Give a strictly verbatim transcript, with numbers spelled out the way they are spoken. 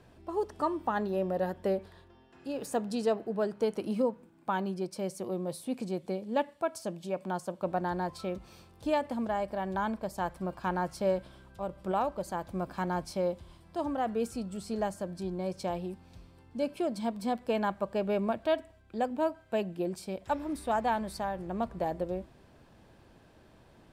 बहुत कम पानी एहिमे रहतै। ई सब्जी जब उबलतै तऽ इहो पानी जे छै से ओहिमे सूखि जेतै। लटपट सब्जी अपना सबके बनाना छै, किया तऽ हमरा एकरा नानके साथमे खाना छै और पुलावके साथमे खाना छै, तो हमरा बेसी जुसीला सब्जी नहीं चाही। देखियो झप झप के एना पकेबै। मटर लगभग पक गेल छै। अब हम स्वादानुसार नमक दए देबै।